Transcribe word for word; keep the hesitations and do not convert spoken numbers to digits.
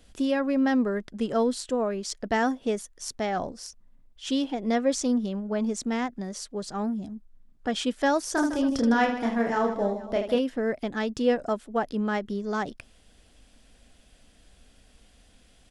Thea remembered the old stories about his spells. She had never seen him when his madness was on him, but she felt something tonight at her elbow that gave her an idea of what it might be like.